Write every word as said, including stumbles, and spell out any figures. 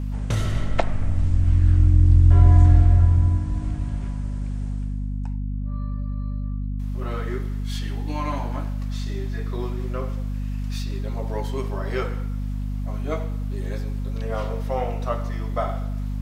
What up, you? Shit, what going on, man? Shit, just cool, you know. Shit, that my bro Swift right here. Oh, yeah? Yeah, that's the nigga I was on the phone talking to you about.